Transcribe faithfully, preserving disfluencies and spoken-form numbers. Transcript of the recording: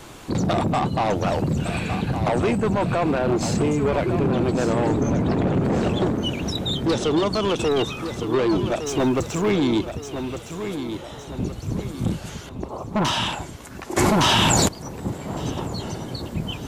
Oh well, I'll leave the muck on there and see what I can do when I get home. Yes, another little ring. That's number three. That's number three. That's number three.